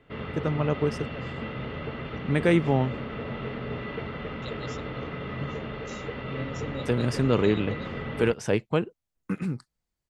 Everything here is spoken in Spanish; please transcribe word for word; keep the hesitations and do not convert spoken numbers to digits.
¿Qué tan mala puede ser? Me caí, po. Terminó siendo, terminó siendo Terminó siendo bastante horrible. horrible. Pero, ¿sabéis cuál?